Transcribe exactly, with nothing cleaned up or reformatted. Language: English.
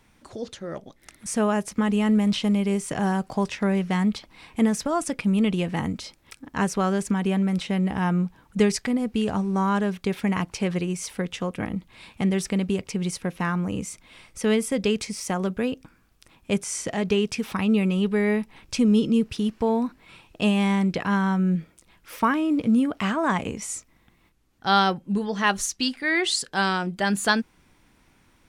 cultural. So as Marianne mentioned, it is a cultural event and as well as a community event. As well as Marianne mentioned, um, there's going to be a lot of different activities for children, and there's going to be activities for families. So it's a day to celebrate. It's a day to find your neighbor, to meet new people, and um, find new allies. Uh, we will have speakers, um, danzantes